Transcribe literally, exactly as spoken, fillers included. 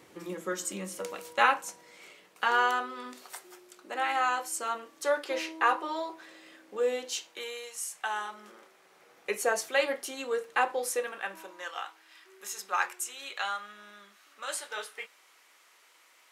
in university and stuff like that. Um, then I have some Turkish apple, which is, um, it says flavored tea with apple, cinnamon and vanilla. This is black tea. Um, most of those pictures